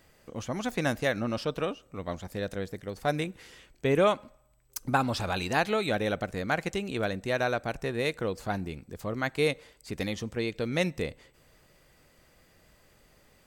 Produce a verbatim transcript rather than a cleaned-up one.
os vamos a financiar, no nosotros, lo vamos a hacer a través de crowdfunding, pero vamos a validarlo, yo haré la parte de marketing y Valentía hará la parte de crowdfunding. De forma que si tenéis un proyecto en mente